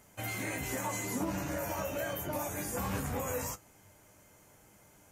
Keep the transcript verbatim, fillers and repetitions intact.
Can't count, my left pocket's on his voice.